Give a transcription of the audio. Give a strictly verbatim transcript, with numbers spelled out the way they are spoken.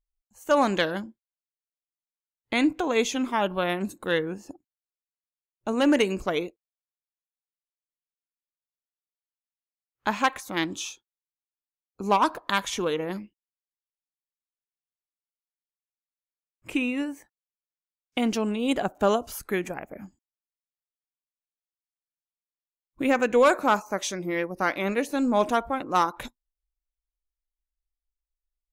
cylinder, installation hardware and screws, a limiting plate, a hex wrench, lock actuator, keys, and you'll need a Phillips screwdriver. We have a door cross section here with our Anderson multi-point lock,